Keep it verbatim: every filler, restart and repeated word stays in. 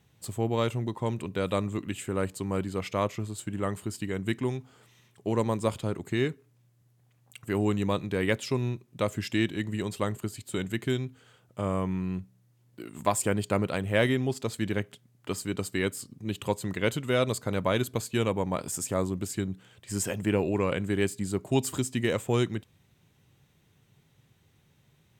zur Vorbereitung bekommt und der dann wirklich vielleicht so mal dieser Startschuss ist für die langfristige Entwicklung. Oder man sagt halt, okay, wir holen jemanden, der jetzt schon dafür steht, irgendwie uns langfristig zu entwickeln, ähm, was ja nicht damit einhergehen muss, dass wir direkt, dass wir, dass wir jetzt nicht trotzdem gerettet werden. Das kann ja beides passieren, aber mal, es ist ja so ein bisschen dieses Entweder-Oder. Entweder jetzt dieser kurzfristige Erfolg mit